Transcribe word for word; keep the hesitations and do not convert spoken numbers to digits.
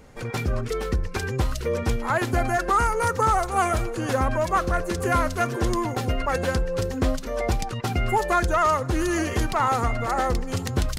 àìtètè gbọ́ lọ́gbọ̀ọ́rọ̀ ìjìyà bó bá pẹ́ títí àtẹ́kù pàjẹ́ fún tọjọ́ bí bàbá mi.